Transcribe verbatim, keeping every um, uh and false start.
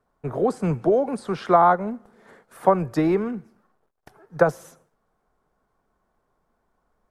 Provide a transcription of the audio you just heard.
einen großen Bogen zu schlagen von dem, dass